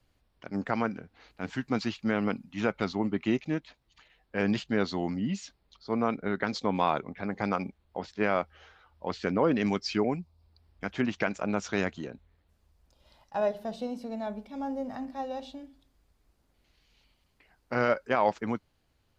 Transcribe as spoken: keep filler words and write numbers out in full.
Dann kann man, dann fühlt man sich, wenn man dieser Person begegnet, äh, nicht mehr so mies, sondern äh, ganz normal und kann, kann dann aus der, aus der neuen Emotion natürlich ganz anders reagieren. Aber ich verstehe nicht so genau, wie kann man den Anker löschen? Äh, ja, auf